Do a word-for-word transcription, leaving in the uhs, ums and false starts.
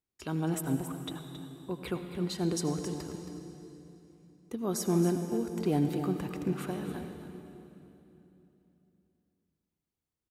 Känslan var nästan borta och kroppen kändes åter tung. Det var som om den återigen fick kontakt med själen.